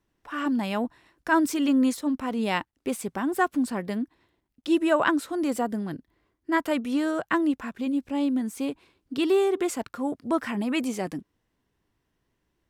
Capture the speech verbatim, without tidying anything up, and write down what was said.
फाहामनायाव काउन्सेलिंनि समफारिआ बेसेबां जाफुंसारदों, गिबियाव आं सन्देह जादोंमोन, नाथाय बेयो आंनि फाफ्लिनिफ्राय मोनसे गिलिर बेसादखौ बोखारनाय बायदि जादों।